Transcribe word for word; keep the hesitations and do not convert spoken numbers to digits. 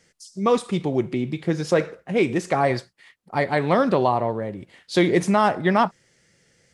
most people would be, because it's like, hey, this guy is, I, I learned a lot already. So it's not, you're not